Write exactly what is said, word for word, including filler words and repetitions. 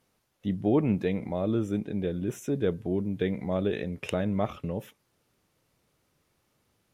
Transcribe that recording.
Die Bodendenkmale sind in der Liste der Bodendenkmale in Kleinmachnow